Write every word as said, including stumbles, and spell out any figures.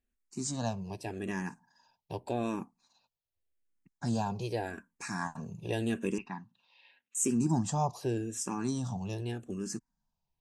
ที่ชื่ออะไรผมก็จำไม่ได้ละแล้วก็พยายามที่จะผ่านเรื่องเนี้ยไปด้วยกันสิ่งที่ผมชอบคือสตอรี่ของเรื่องเนี้ยผมรู้สึก